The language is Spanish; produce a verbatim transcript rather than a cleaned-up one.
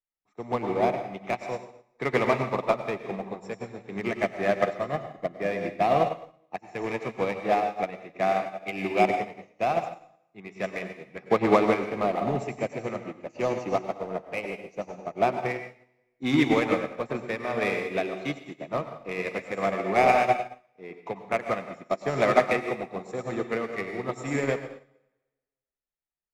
Fue un buen lugar. En mi caso, creo que lo más importante como consejo es definir la cantidad de personas, la cantidad de invitados. Así según eso podés ya planificar el lugar que necesitas inicialmente. Después igual ver el tema de la música, si es una aplicación, si vas a con una tele, quizás un parlante. Y bueno, después el tema de la logística, ¿no? Eh, reservar el lugar, eh, comprar con anticipación. La verdad que hay como consejo, yo creo que uno sí debe